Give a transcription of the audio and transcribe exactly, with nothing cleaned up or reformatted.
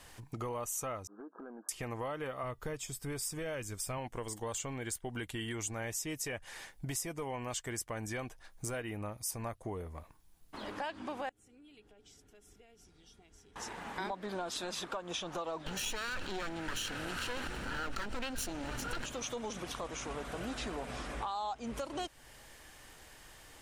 голоса жителями Цхинвали о качестве связи в самопровозглашенной республике Южная Осетия беседовала наш корреспондент Зарина Санакоева. Как бы вы оценили качество связи в Южной Осетии? А? Мобильная связь, конечно, дорогущая, и они мошенничают. Конкуренции нет. Так что, что может быть хорошего в этом? Ничего. А интернет...